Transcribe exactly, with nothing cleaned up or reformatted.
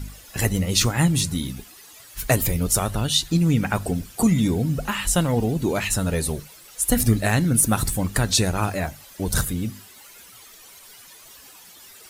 غادي نعيشوا عام جديد في ألفين وتسعطاش. انوي معكم كل يوم باحسن عروض واحسن ريزو. استفدوا الان من سمارت فون فور جي رائع وتخفيض